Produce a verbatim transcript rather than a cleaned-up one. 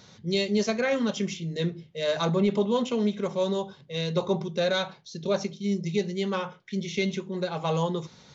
nie, nie zagrają na czymś innym albo nie podłączą mikrofonu do komputera w sytuacji, kiedy nie ma pięćdziesięciu kunde Avalonów,